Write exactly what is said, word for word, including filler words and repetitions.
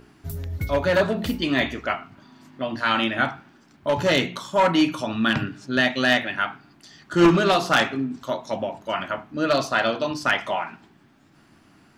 โอเคแล้วผมคิดยังไงเกี่ยวกับรองเท้านี้นะครับโอเคข้อดีของมันแรกๆนะครับคือเมื่อเราใส่ขอขอบอกก่อนนะครับเมื่อเราใส่เราต้องใส่ก่อน